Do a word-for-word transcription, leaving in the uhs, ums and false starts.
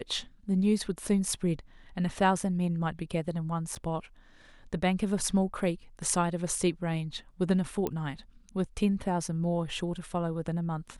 The news would soon spread, and a thousand men might be gathered in one spot, the bank of a small creek, the side of a steep range, within a fortnight, with ten thousand more sure to follow within a month.